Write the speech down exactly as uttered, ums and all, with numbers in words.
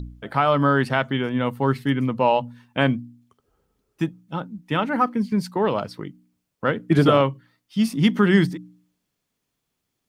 Kyler Murray's happy to, you know, force feed him the ball. And did uh, DeAndre Hopkins didn't score last week, right? He did so not. he's he produced